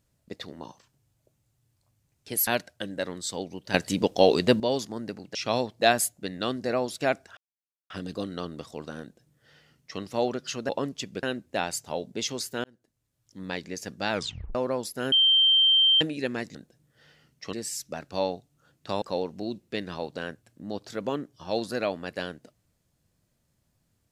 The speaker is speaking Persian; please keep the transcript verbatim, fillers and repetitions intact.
به تومار که سرد اندران ساز و ترتیب و قاعده باز مانده بود. شاه دست به نان دراز کرد، همگان نان بخوردند. چون فارغ شده آنچه بکند دست ها بشستند، مجلس برز آراستند. امیر مجلس چون دست برپا تا کار بود بنهادند. مطربان حاضر آمدند،